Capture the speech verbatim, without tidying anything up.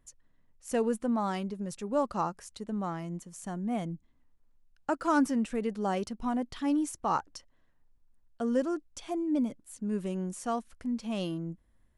So was the mind of Mister Wilcox to the minds of some men. A concentrated light upon a tiny spot. A little ten minutes moving self-contained.